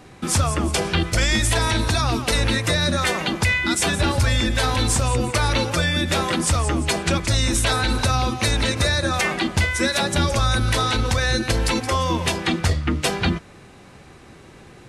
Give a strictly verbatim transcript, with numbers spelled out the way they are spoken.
So, peace and love in the ghetto. I see the way down so, right away down so. The peace and love in the ghetto. Say that a one man went to more.